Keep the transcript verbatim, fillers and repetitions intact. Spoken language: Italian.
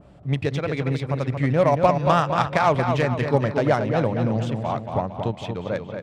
Mi piacerebbe che venisse fatta di più in Europa, ma a causa di gente come Tajani e Meloni non si fa quanto si dovrebbe.